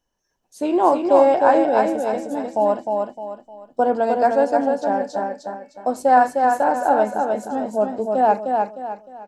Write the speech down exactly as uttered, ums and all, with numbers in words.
Sí, no, sí, que, no, que hay veces que es mejor, mejor, por ejemplo, en el caso de esa muchacha, o sea, quizás a veces es mejor tú quedar, quedar, quedar, quedar.